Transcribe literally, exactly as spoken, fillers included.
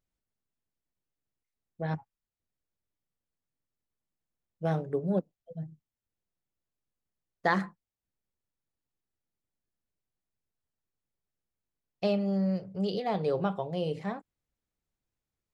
Vâng, vâng, đúng rồi. Dạ, em nghĩ là nếu mà có nghề khác